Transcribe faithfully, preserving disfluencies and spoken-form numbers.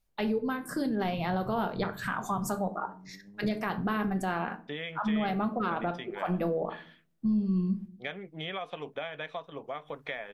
อายุมากขึ้นอะไรเงี้ยแล้วก็อยากหาความสงบอ่ะบรรยากาศบ้านมันจะอำนวยมากกว่าแบบคอนโดอ่ะอืมงั้นงี้เราสรุปได้ได้ข้อสรุปว่าคนแก่